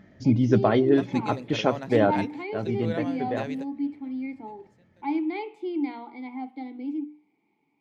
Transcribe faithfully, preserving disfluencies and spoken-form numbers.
müssen diese Beihilfen abgeschafft werden, da sie den Wettbewerb